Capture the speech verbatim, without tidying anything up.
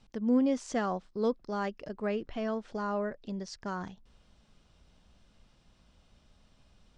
The moon itself looked like a great pale flower in the sky.